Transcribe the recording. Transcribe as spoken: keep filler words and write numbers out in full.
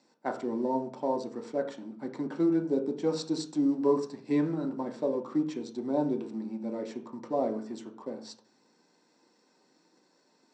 After a long pause of reflection, I concluded that the justice due both to him and my fellow creatures demanded of me that I should comply with his request.